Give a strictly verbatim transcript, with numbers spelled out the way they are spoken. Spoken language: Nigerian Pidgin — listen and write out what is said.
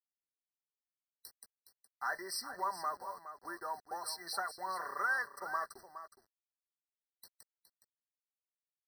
I did see one maggot. We don't box inside one red tomato.